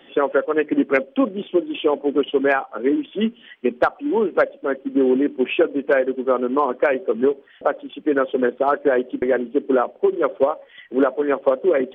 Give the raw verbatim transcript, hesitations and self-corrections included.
Si on fait connaître qu'il prend toutes dispositions pour que le sommet réussisse, les tapis rouges pratiquement qui déroulés pour chef d'État et de gouvernement en Caraïbes participer dans ce sommet ça, que Haïti réalisé pour la première fois, pour la première fois tout Haïti